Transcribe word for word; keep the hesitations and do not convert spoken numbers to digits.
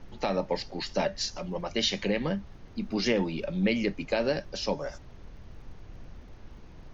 untada pels costats amb la mateixa crema i poseu-hi ametlla picada a sobre.